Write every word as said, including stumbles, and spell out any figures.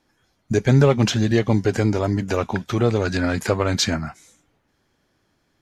Depèn de la conselleria competent de l'àmbit de la cultura de la Generalitat Valenciana.